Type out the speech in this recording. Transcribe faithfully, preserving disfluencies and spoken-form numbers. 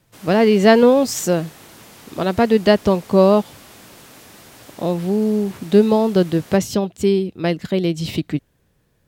Voilà les annonces. On n'a pas de date encore. On vous demande de patienter malgré les difficultés.